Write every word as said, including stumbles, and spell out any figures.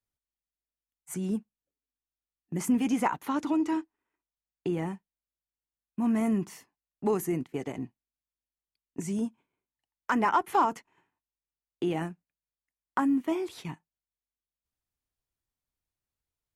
Sie: Müssen wir diese Abfahrt runter? Er: Moment, wo sind wir denn? Sie: An der Abfahrt. Er: An welcher?